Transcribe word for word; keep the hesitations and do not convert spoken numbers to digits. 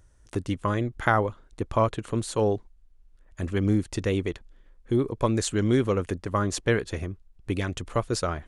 The divine power departed from Saul and removed to David, who, upon this removal of the divine spirit to him, began to prophesy.